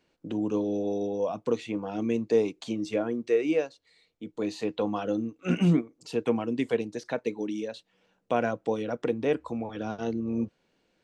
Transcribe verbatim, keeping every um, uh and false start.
duró aproximadamente de quince a veinte días y pues se tomaron, se tomaron diferentes categorías para poder aprender, como eran